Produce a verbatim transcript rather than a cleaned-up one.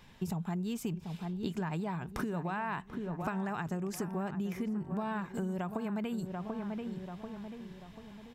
ปีสองพันยี่สิบอีกหลายอย่างเผื่อว่าฟังแล้วอาจจะรู้สึกว่าดีขึ้นว่าเออเราก็ยังไม่ได้เราก็ยังไม่ได้เราก็ยังไม่ได้